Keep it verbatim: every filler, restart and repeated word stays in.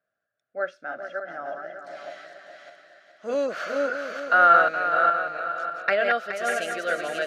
We're smothered. Um, I don't know if it's a singular moment